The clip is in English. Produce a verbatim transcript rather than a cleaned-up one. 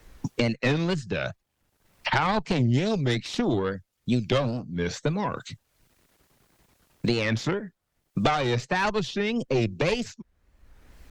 and endless death, how can you make sure you don't miss the mark? The answer? By establishing a base